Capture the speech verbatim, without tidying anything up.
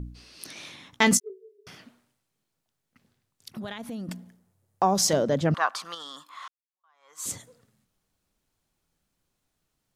And what I think also that jumped out to me was